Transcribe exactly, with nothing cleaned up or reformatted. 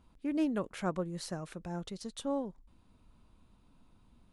You need not trouble yourself about it at all.